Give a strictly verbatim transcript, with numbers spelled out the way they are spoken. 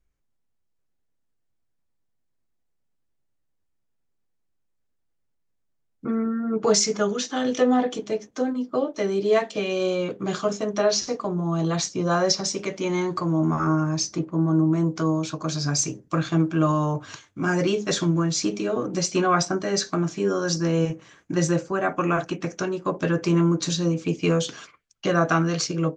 Mm, pues si te gusta el tema arquitectónico, te diría que mejor centrarse como en las ciudades así que tienen como más tipo monumentos o cosas así. Por ejemplo, Madrid es un buen sitio, destino bastante desconocido desde, desde fuera por lo arquitectónico, pero tiene muchos edificios que datan del siglo